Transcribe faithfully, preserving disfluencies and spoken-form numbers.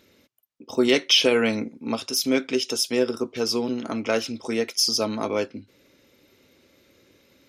Projekt-Sharing macht es möglich, dass mehrere Personen am gleichen Projekt zusammenarbeiten.